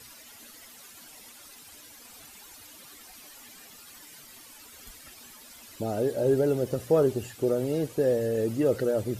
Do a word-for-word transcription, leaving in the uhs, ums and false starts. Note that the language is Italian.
Ma a a livello metaforico sicuramente Dio ha creato